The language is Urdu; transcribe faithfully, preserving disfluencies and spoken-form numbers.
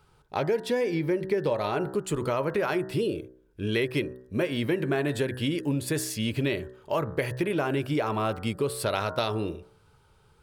اگرچہ ایونٹ کے دوران کچھ رکاوٹیں آئی تھیں، لیکن میں ایونٹ مینیجر کی ان سے سیکھنے اور بہتری لانے کی آمادگی کو سراہتا ہوں۔